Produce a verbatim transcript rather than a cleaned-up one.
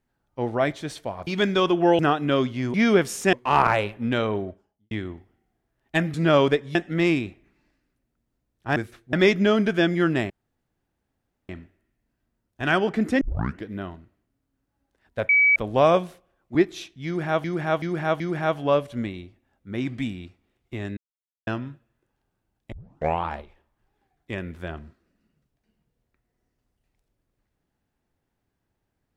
O righteous Father, even though the world does not know you, you have sent, I know you, and know that you sent me. I made known to them your name, and I will continue to make it known, that the love which you have, you have, you have, you have loved me may be in them, and I in them.